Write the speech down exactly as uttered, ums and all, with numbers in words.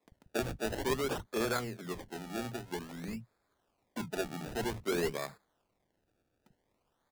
Ustedes eran descendientes de Leví y precursores de Eva.